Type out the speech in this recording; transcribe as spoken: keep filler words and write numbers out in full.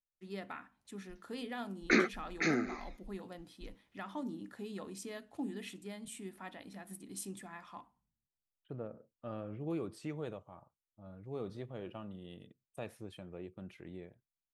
业吧，就是可以让你至少有温饱，不会有问题，然后你可以有一些空余的时间去发展一下自己的兴趣爱好。是的，呃，如果有机会的话，呃，如果有机会让你再次选择一份职业，